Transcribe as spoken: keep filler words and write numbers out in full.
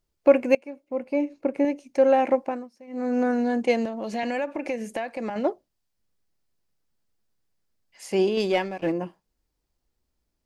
¿Por qué? ¿De qué? ¿Por qué? ¿Por qué se quitó la ropa? No sé, no, no, no entiendo. O sea, ¿no era porque se estaba quemando? Sí, ya me rindo.